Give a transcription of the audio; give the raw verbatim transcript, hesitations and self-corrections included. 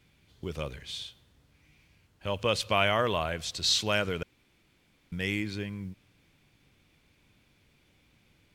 with others. Help us by our lives to slather that amazing